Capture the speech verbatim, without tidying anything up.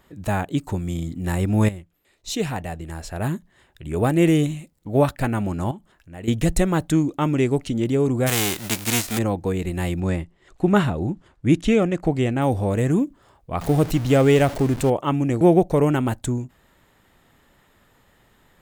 thaa ikumi na imwe. Ciehada thinasara, riũa nĩrĩ gwakana mũno na rĩingate matu amũrĩ gũkinyĩria ũrugarĩ degrees mĩrongo ĩrĩ na ĩmwe. Kuma hau, wiki ĩyo nĩ kũgĩa na ũhoreru wa kũhotithia wĩra kũrutwo amu nĩguo gũkorwo na matu